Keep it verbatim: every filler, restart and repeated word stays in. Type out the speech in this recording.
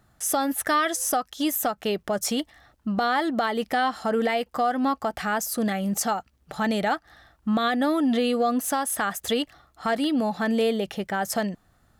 संस्कार सकिसकेपछि बालबालिकाहरूलाई कर्मकथा सुनाइन्छ भनेर मानव नृवंशशास्त्री हरि मोहनले लेखेका छन्।